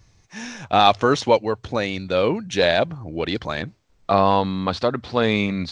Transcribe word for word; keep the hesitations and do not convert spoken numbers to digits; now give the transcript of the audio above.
Uh, first, what we're playing, though, Jab, what are you playing? Um, I started playing